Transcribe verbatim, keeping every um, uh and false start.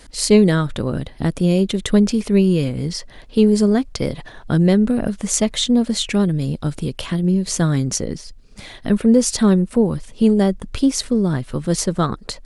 Soon afterward, at the age of twenty-three years, he was elected a member of the section of astronomy of the Academy of Sciences, and from this time forth he led the peaceful life of a savant,